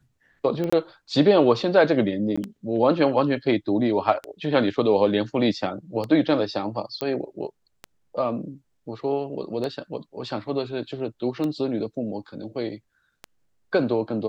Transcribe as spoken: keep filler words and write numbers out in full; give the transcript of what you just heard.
呃，就是即便我现在这个年龄，我完全完全可以独立，我还就像你说的，我年富力强，我都有这样的想法，所以我我嗯，我说我我在想我我想说的是，就是独生子女的父母可能会更多更多